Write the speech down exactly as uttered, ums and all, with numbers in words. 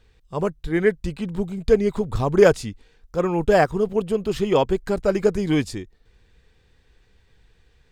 আমার ট্রেনের টিকিট বুকিংটা নিয়ে খুব ঘাবড়ে আছি কারণ ওটা এখনও পর্যন্ত সেই অপেক্ষার তালিকাতেই রয়েছে।